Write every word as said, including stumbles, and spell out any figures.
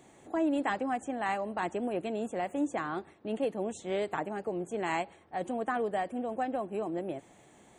欢迎您打电话进来，我们把节目也跟您一起来分享。您可以同时打电话给我们进来，呃，中国大陆的听众观众可以我们的免。